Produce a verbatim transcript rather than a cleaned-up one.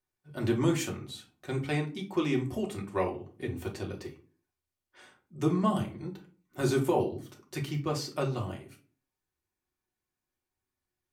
and emotions can play an equally important role in fertility. The mind has evolved to keep us alive.